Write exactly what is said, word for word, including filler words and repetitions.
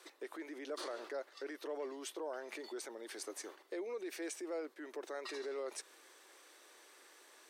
e quindi Villafranca ritrova lustro anche in queste manifestazioni. È uno dei festival più importanti a livello nazionale.